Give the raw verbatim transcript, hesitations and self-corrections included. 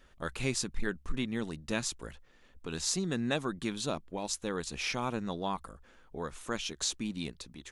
Our case appeared pretty nearly desperate, but a seaman never gives up whilst there is a shot in the locker or a fresh expedient to be tried.